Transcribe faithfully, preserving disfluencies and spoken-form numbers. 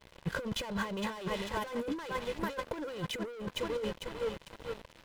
không trăm hai mươi hai và nhấn mạnh việc Quân ủy Trung ương Trung ương Trung ương